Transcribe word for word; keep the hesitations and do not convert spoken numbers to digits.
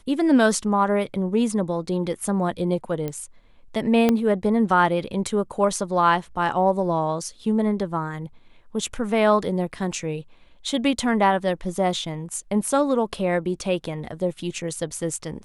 Even the most moderate and reasonable deemed it somewhat iniquitous that men who had been invited into a course of life by all the laws, human and divine, which prevailed in their country, should be turned out of their possessions, and so little care be taken of their future subsistence.